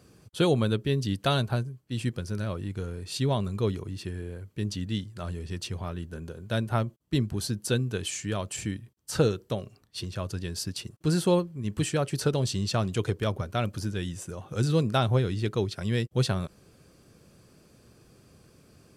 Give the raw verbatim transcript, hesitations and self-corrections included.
所以我们的编辑当然他必须本身他有一个希望能够有一些编辑力，然后有一些企划力等等，但他并不是真的需要去策动行销这件事情。不是说你不需要去策动行销你就可以不要管，当然不是这意思哦，而是说你当然会有一些构想。因为我想